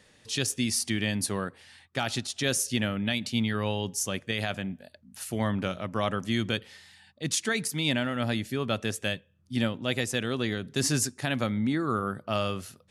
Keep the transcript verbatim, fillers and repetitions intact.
just these students, or gosh, it's just, you know, nineteen year olds, like they haven't formed a, a broader view. But it strikes me, and I don't know how you feel about this, that, you know, like I said earlier, this is kind of a mirror of